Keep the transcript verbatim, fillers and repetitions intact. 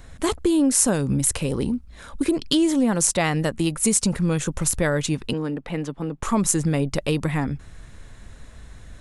That being so, Miss Cayley, we can easily understand that the existing commercial prosperity of England depends upon the promises made to Abraham.